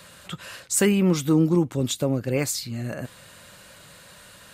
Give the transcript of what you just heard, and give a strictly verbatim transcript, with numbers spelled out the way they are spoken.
Saímos de um grupo onde estão a Grécia,